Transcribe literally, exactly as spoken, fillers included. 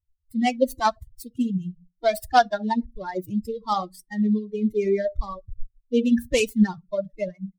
To make the stuffed zucchini, first cut them lengthwise in two halves and remove the interior pulp, leaving space enough for the filling.